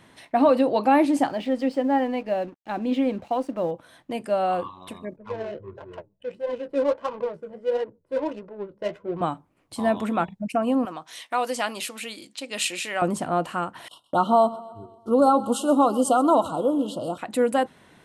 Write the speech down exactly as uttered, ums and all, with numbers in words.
然后我就我刚开始想的是，就现在的那个啊，Mission Impossible 那个就是啊，不是汤姆克鲁斯。就是现在是最后汤姆克鲁斯他现在最后一部在出嘛，现在不是马上啊，要上映了嘛？然后我在想，你是不是以这个时事让你想到他？然后是如果要不是的话，我就想，那我还认识谁呀？还就是在